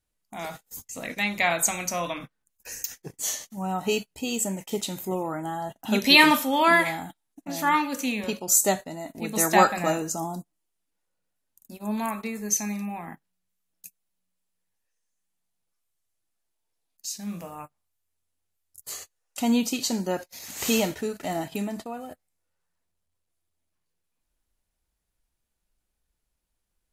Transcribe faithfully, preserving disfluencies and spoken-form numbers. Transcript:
Uh, it's like, thank God someone told him. Well, he pees in the kitchen floor, and I hope you pee on the floor? Yeah. What's wrong with you? People step in it with people their work clothes on. You will not do this anymore. Simba. Can you teach him to pee and poop in a human toilet?